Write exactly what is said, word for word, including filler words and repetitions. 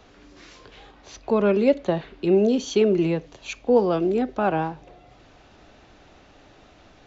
скоро лето и мне семь лет школа мне пора